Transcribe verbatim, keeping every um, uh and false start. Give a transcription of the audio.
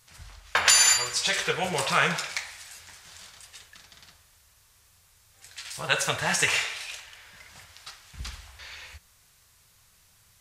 Now let's check that one more time. Wow, that's fantastic.